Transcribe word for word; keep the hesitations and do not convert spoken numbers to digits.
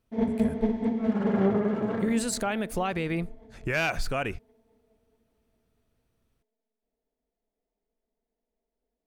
You're using Scotty McFly, baby. Yeah, Scotty.